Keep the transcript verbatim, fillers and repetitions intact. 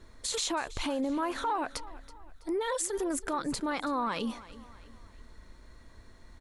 It's a sharp pain in my heart, and now something has got into my eye.